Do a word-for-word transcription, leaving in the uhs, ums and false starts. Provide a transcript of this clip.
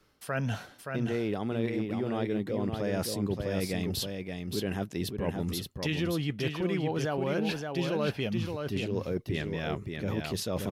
Friend, friend. Indeed, I'm gonna. Indeed, you I'm and I are gonna go and play our single player games. games. We don't have these, problems. Have these problems. Digital ubiquity. Digital what was our word? Digital opium. Digital opium. Digital opium. Yeah. Go hook yourself